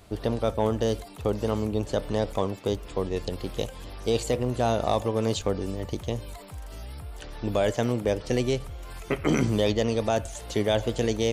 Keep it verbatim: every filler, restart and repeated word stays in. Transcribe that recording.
Victim का account है छोड़ देना, हम लोग से अपने अकाउंट पे छोड़ देते हैं। ठीक है, एक सेकंड का आप लोगों ने छोड़ देना है। ठीक है, दोबारा से हम लोग बैक चले गए। बैक जाने के बाद थ्री डॉट्स पे चले गए,